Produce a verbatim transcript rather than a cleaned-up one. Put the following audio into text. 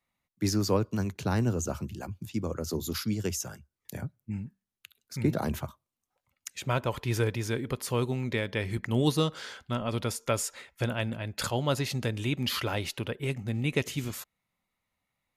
Wieso sollten dann kleinere Sachen wie Lampenfieber oder so so schwierig sein? Ja, mhm. Es geht mhm. einfach. Ich mag auch diese, diese Überzeugung der, der Hypnose, ne? Also dass, dass wenn ein, ein Trauma sich in dein Leben schleicht oder irgendeine negative